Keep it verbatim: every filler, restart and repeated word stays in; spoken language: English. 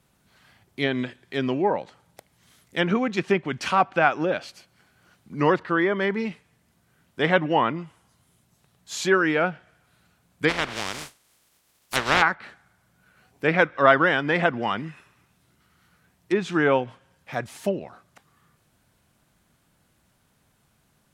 in, in the world. And who would you think would top that list? North Korea, maybe? They had one. Syria, they had one. Iraq, they had, or Iran, they had one. Israel had four.